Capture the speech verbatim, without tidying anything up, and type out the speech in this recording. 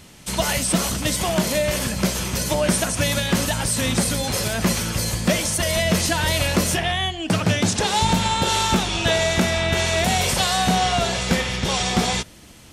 Weiß auch nicht wohin, wo ist das Leben, das ich suche? Ich sehe keinen Sinn, doch ich komm nicht.